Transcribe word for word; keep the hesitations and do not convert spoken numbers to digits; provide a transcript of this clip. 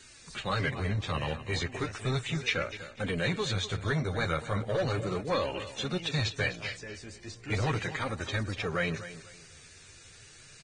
Climate Wind Tunnel is equipped for the future and enables us to bring the weather from all over the world to the test bench. In order to cover the temperature range